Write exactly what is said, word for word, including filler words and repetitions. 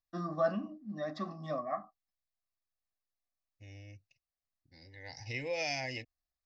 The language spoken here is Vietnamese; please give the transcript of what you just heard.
tư vấn, nói chung nhiều lắm. Ừ. Rồi, Hiếu ờ,